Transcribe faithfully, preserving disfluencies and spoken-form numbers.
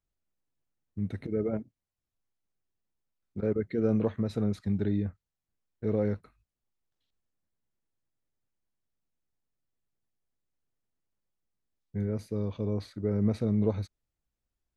انت كده بقى. لا يبقى كده نروح مثلا اسكندرية. ايه رأيك؟ يا اسطى خلاص، يبقى مثلا نروح.